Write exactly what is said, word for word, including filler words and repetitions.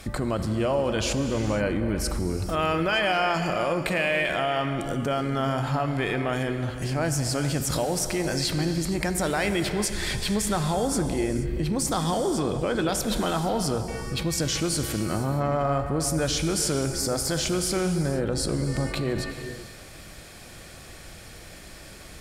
gekümmert. Yo, der Schulgang war ja übelst cool. Ähm, naja, okay, ähm, dann äh, haben wir immerhin... Ich weiß nicht, soll ich jetzt rausgehen? Also ich meine, wir sind hier ganz alleine. Ich muss, ich muss nach Hause gehen. Ich muss nach Hause. Leute, lasst mich mal nach Hause. Ich muss den Schlüssel finden. Ah, wo ist denn der Schlüssel? Ist das der Schlüssel? Nee, das ist irgendein Paket.